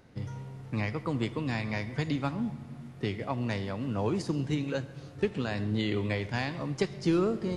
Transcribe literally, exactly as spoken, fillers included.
Ngài có công việc của Ngài, Ngài cũng phải đi vắng. Thì cái ông này ông nổi xung thiên lên. Tức là nhiều ngày tháng ông chất chứa cái